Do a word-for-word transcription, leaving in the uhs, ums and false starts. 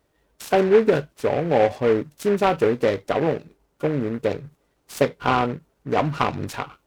細妹約咗我去尖沙咀嘅九龍公園徑食晏飲下午茶。